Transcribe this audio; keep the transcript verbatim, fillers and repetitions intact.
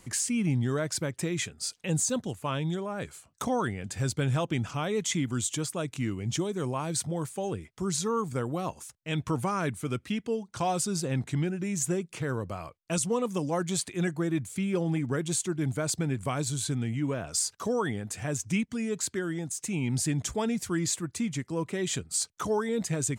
exceeding your expectations, and simplifying your life. Corient has been helping high achievers just like you enjoy their lives more fully, preserve their wealth, and provide for the people, causes, and communities they care about. As one of the largest integrated fee-only registered investment advisors in the U S, Corient has deeply experienced teams in twenty-three strategic locations. Corient has